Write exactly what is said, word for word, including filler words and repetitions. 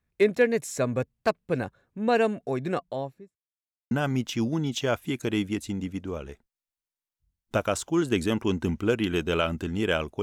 Internet sambă tꯞꯄꯅ ꯃꯔꯝ ꯑꯣꯏꯗꯨꯅ office dinamicii unice a fiecărei vieți individuale. Dacă asculți, de exemplu, întâmplările de la întâlnirea alcoolică,